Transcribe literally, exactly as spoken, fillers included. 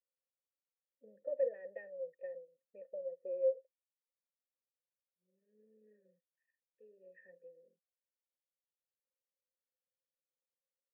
อืมก็เป็นร้านดังเหมือนกันมีคนมาซื้อเยอะอืมดีค่ะดี